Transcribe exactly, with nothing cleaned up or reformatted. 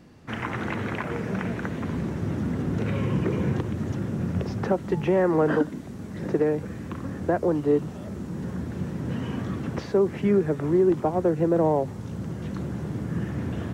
It's tough to jam, Lendl, today. That one did. So few have really bothered him at all.